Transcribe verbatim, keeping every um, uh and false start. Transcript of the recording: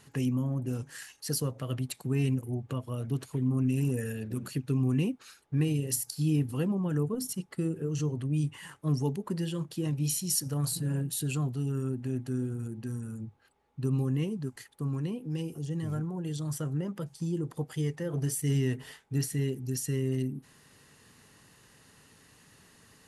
paiement, de, que ce soit par Bitcoin ou par euh, d'autres monnaies, euh, de crypto-monnaies. Mais ce qui est vraiment malheureux, c'est qu'aujourd'hui, on voit beaucoup de gens qui investissent dans ce, ce genre de, de, de, de, de monnaie, de crypto-monnaie, mais Mhm. généralement, les gens ne savent même pas qui est le propriétaire de ces, de ces, de ces,